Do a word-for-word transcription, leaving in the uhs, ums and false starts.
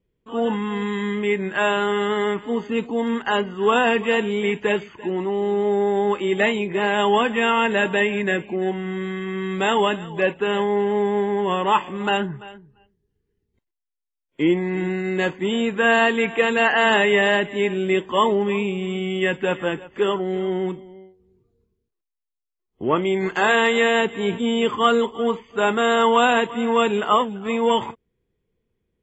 من أنفسكم أزواجا لتسكنوا إليها وجعل بينكم مودة ورحمة إن في ذلك لآيات لقوم يتفكرون ومن آياته خلق السماوات والأرض واختلاف